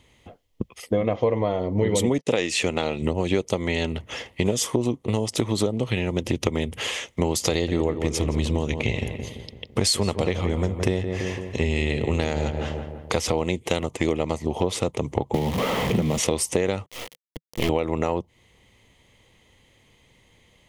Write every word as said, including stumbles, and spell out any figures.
de una forma muy Es muy bonita. tradicional, ¿no? Yo también, y no, es juz- no estoy juzgando, generalmente yo también me gustaría, yo igual pienso lo mismo de que, pues una pareja, obviamente, eh, una casa bonita, no te digo la más lujosa, tampoco la más austera, igual un auto